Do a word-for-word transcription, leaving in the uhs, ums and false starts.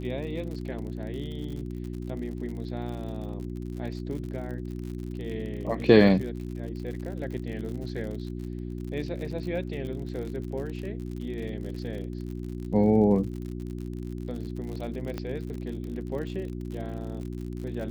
día de días nos quedamos ahí. También fuimos a, a Stuttgart, que Ok. es una ciudad que queda ahí cerca, la que tiene los museos. Esa, esa ciudad tiene los museos de Porsche y de Mercedes. Oh, Entonces fuimos al de Mercedes porque el, el de Porsche ya, pues ya